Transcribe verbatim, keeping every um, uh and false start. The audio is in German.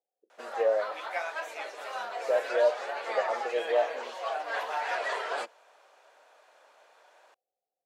Der Zeitwert oder andere Sachen.